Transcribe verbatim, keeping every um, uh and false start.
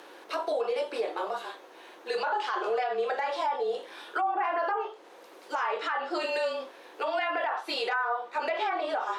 ผ้าปูนี่ได้เปลี่ยนบ้างปะคะหรือมาตรฐานโรงแรมนี้มันได้แค่นี้โรงแรมเราต้องหลายพันคืนนึงโรงแรมระดับสี่ดาวทำได้แค่นี้เหรอคะ